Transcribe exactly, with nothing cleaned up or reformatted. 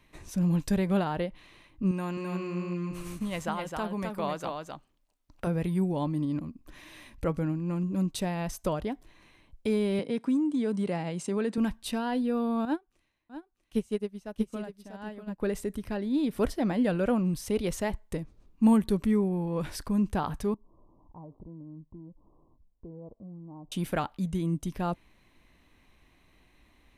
sono molto regolare, non, non mi esalta, mi esalta come, come cosa. cosa. Poi per gli uomini non, proprio non, non, non c'è storia. E, e quindi io direi, se volete un acciaio... Eh? che siete fissati con l'acciaio, con quell'estetica lì, forse è meglio allora un serie sette, molto più scontato, altrimenti per una cifra identica